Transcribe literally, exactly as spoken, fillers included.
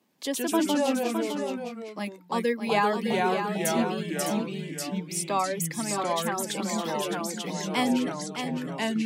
Just, just a bunch, bunch of, of like, like other reality, reality, reality T V, T V, T V stars coming out challenging, challenging, and and and.